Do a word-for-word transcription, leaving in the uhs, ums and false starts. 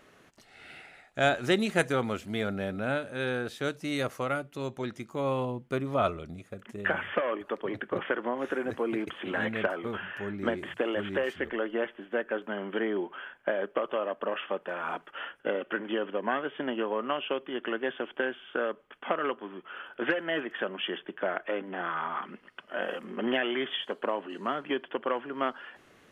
Ε, δεν είχατε όμως μείον ένα ε, σε ό,τι αφορά το πολιτικό περιβάλλον. Είχατε... Καθόλου. Το πολιτικό θερμόμετρο είναι πολύ υψηλά εξάλλου. Πολύ, με τις τελευταίες εκλογές της δέκατης Νοεμβρίου, ε, τώρα πρόσφατα ε, πριν δύο εβδομάδες, είναι γεγονός ότι οι εκλογές αυτές, ε, παρόλο που δεν έδειξαν ουσιαστικά ένα, ε, μια λύση στο πρόβλημα, διότι το πρόβλημα